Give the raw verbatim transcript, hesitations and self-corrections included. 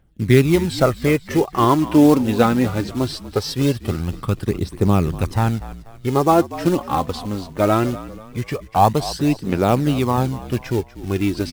Barium sulphate چھُ عام طور نظامِ ہضمس تصویر تُلنہٕ خٲطرٕ استعمال گژھان. یہِ مواد چھُنہٕ آبس منٛز گلان، یہِ چھُ آبس سۭتۍ ملاونہٕ یِوان تہٕ چھُ مریضس